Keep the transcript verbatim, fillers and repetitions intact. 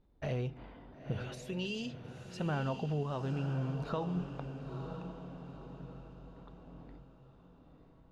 Để suy nghĩ xem là nó có phù hợp với mình không.